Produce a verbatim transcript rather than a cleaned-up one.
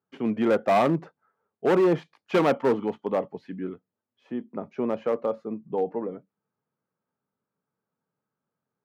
un diletant, ori ești cel mai prost gospodar posibil. Și, na, și una și alta sunt două probleme.